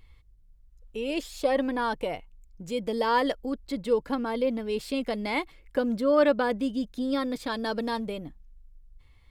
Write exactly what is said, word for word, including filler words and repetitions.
एह् शर्मनाक ऐ जे दलाल उच्च जोखम आह्‌ले नवेशें कन्नै कमजोर अबादी गी कि'यां नशाना बनांदे न।